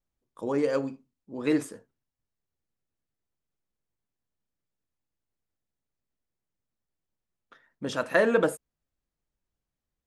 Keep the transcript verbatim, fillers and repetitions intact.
قويه قوي وغلسه. مش هتحل بس.